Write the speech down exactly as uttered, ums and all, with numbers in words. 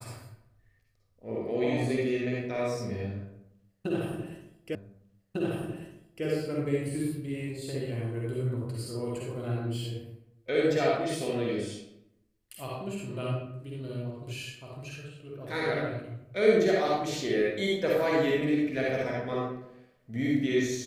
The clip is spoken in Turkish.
O, o yüze girmek lazım ya. Gerçekten bencil bir şey yani, böyle dönüm noktası. O çok önemli bir şey. Önce altmış sonra yüz. altmış mı? Ben bilmiyorum. altmış. altmış kaç? Kanka, önce altmış gelir. İlk defa yirmilik plaka takman büyük bir